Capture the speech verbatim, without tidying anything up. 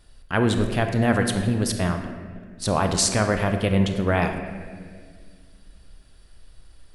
I was with Captain Everts when he was found, so I discovered how to get into the raft.